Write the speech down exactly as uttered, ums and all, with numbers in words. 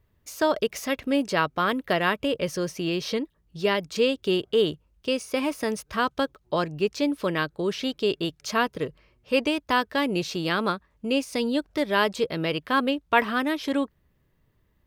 सौ इकसठ में जापान कराटे एसोसिएशन या जे के ए के सह संस्थापक और गिचिन फुनाकोशी के एक छात्र हिदेताका निशियामा ने संयुक्त राज्य अमेरिका में पढ़ाना शुरू किया।